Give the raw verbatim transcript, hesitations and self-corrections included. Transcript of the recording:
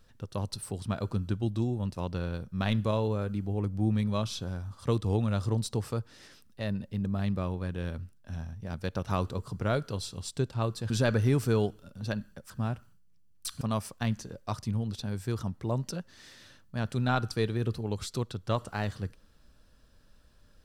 Dat had volgens mij ook een dubbel doel, want we hadden mijnbouw uh, die behoorlijk booming was. Uh, grote honger naar grondstoffen. En in de mijnbouw werden, uh, ja, werd dat hout ook gebruikt als, als stuthout. Zeg. Dus we hebben heel veel, zijn, zeg maar, vanaf eind achttienhonderd zijn we veel gaan planten. Maar ja, toen na de Tweede Wereldoorlog stortte dat eigenlijk